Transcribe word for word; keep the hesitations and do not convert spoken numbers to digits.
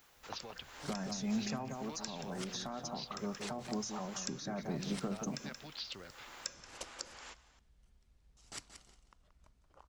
卵形漂浮草为莎草科漂浮草属下的一个种。